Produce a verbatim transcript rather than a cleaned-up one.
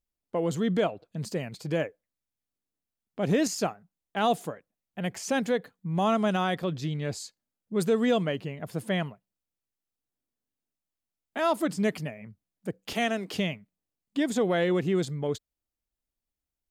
but was rebuilt and stands today. But his son, Alfred, an eccentric, monomaniacal genius, was the real making of the family. Alfred's nickname, the Cannon King, gives away what he was most